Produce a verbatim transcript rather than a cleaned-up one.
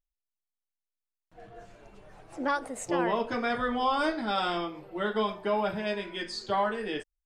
It's about to start. Well, welcome everyone. Um, we're going to go ahead and get started. If